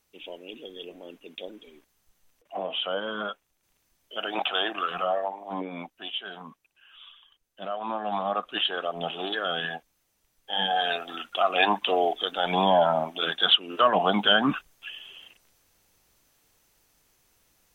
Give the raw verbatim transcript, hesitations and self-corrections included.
mi familia, que es lo más importante. José era increíble, era un pitcher, era uno de los mejores pitchers de la liga. El talento que tenía desde que subió a los veinte años.